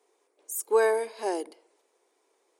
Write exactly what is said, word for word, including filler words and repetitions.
Square head.